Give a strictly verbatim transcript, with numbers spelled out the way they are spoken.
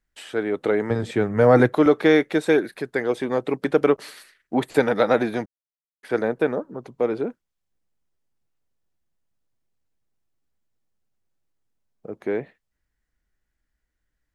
Sería otra dimensión. Me vale culo que, que, se, que tenga así una trupita, pero uy, tener la nariz de un excelente, ¿no? ¿No te parece? Ok.